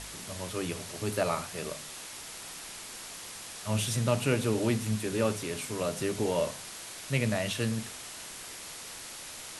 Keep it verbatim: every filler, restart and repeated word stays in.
然后说以后不会再拉黑了。然后事情到这儿就我已经觉得要结束了，结果那个男生